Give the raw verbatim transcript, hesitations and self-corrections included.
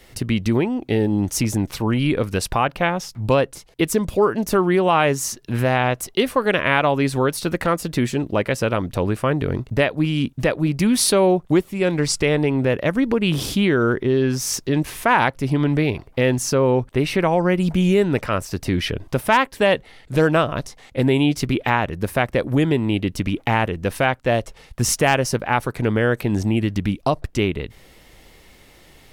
to be doing in season three of this podcast. But it's important to realize that if we're going to add all these words to the Constitution, like I said, I'm totally fine doing, that we that we do so with the understanding that everybody here is, in fact, a human being. And so they should already be in the Constitution. The fact that they're not, and they need to be added, the fact that women needed to be added, the fact that the status of African Americans needed to be updated,